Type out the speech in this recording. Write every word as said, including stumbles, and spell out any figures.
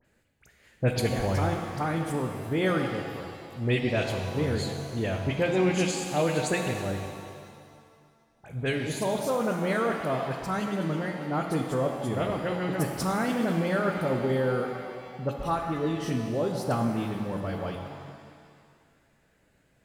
That's a good yeah, point. Time, times were very different. Maybe that's what very different. Yeah, because it was just, I was just thinking, like, there's... It's also in America, the time in America, not to interrupt you, no, no, go, go, go. the time in America where the population was dominated more by white